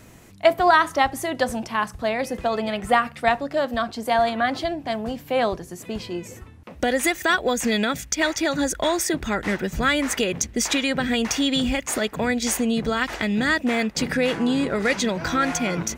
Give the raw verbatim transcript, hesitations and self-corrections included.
If the last episode doesn't task players with building an exact replica of Notch's L A mansion, then we failed as a species. But as if that wasn't enough, Telltale has also partnered with Lionsgate, the studio behind T V hits like Orange is the New Black and Mad Men, to create new original content.